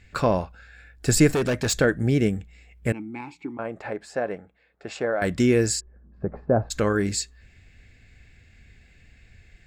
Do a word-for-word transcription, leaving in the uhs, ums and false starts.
call to see if they'd like to start meeting in a mastermind type setting to share ideas, success stories,